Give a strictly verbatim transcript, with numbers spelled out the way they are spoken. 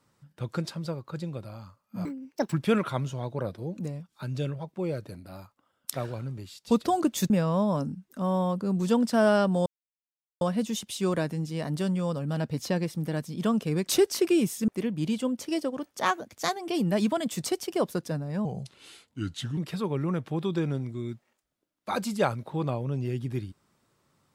더 큰 참사가 커진 거다. 음. 불편을 감수하고라도 네. 안전을 확보해야 된다라고 하는 메시지. 보통 그 주면 어, 그 무정차 뭐 해주십시오라든지 안전요원 얼마나 배치하겠습니다라든지 이런 계획 최측이 있음을 미리 좀 체계적으로 짜, 짜는 게 있나? 이번엔 주최 측이 없었잖아요. 어. 예, 지금 계속 언론에 보도되는 그 빠지지 않고 나오는 얘기들이